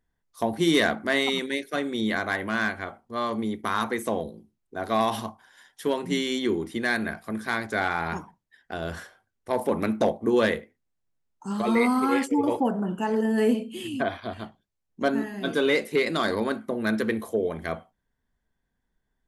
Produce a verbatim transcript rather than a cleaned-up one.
ของพี่อ่ะไม่ไม่ค่อยมีอะไรมากครับก็มีป้าไปส่งแล้วก็ช่วงที่อยู่ที่นั่นอ่ะค่อนข้างจะค่ะเอ่อพอฝนมันตกด้วยอ๋อก็เละเทะ ช่วงฝนเหมือนกันเลย มันใช่มันจะเละเทะหน่อยเพราะมันตรงนั้นจะเป็นโคลนครับ